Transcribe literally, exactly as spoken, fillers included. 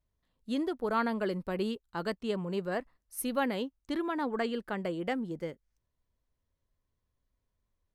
இந்து புராணங்களின்படி, அகத்திய முனிவர் சிவனை திருமண உடையில் கண்ட இடம் இது.